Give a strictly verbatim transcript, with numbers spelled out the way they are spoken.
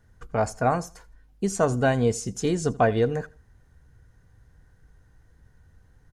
пространств и создания сетей заповедных